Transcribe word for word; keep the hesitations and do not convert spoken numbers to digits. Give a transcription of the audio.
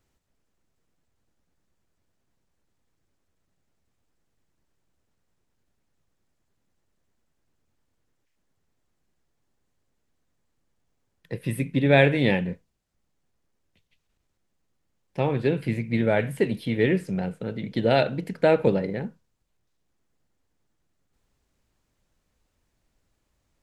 E, fizik biri verdin yani. Tamam canım, fizik biri verdiysen ikiyi verirsin ben sana diyeyim. iki daha bir tık daha kolay ya.